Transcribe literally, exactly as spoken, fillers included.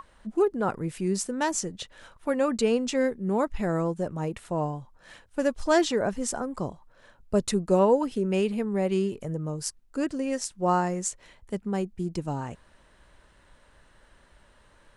would not refuse the message, for no danger nor peril that might fall, for the pleasure of his uncle. But to go he made him ready in the most goodliest wise that might be devised.